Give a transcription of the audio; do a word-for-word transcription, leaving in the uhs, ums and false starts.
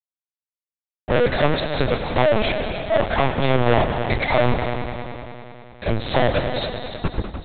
When it comes to the question, a company will become insolvent.